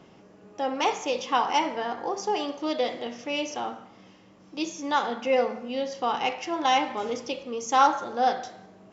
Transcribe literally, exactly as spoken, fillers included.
The message however also included the phrase of "This is not a drill" used for actual live ballistic missiles alert.